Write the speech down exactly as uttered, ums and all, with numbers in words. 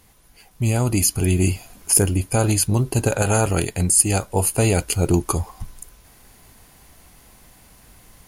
Mi aŭdis pri li, sed li faris multe da eraroj en sia Orfea traduko.